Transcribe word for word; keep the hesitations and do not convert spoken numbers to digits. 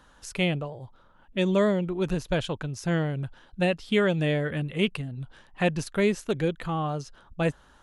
scandal, and learned with especial concern that here and there an Aiken had disgraced the good cause by